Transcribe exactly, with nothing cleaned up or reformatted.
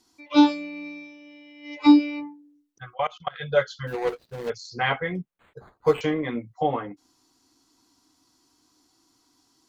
And watch my index finger, what it's doing. It's snapping, it's pushing and pulling.